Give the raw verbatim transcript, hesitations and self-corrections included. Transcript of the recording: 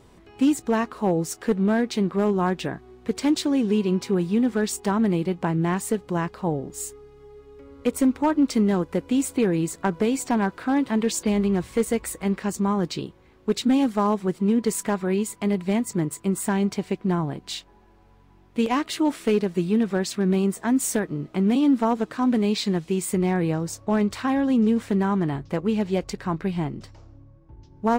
These black holes could merge and grow larger, potentially leading to a universe dominated by massive black holes. It's important to note that these theories are based on our current understanding of physics and cosmology, which may evolve with new discoveries and advancements in scientific knowledge. The actual fate of the universe remains uncertain and may involve a combination of these scenarios or entirely new phenomena that we have yet to comprehend. While